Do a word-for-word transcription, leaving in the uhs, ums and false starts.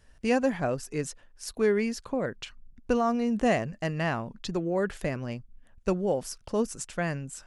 The other house is Squery's Court, belonging then and now to the Ward family, the wolf's closest friends.